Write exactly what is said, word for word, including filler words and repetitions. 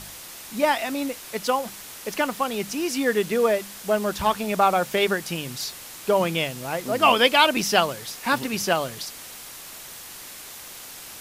Yeah, I mean, it's all, it's kind of funny. It's easier to do it when we're talking about our favorite teams going in, right? Like, mm-hmm. oh, they got to be sellers. Have mm-hmm. to be sellers.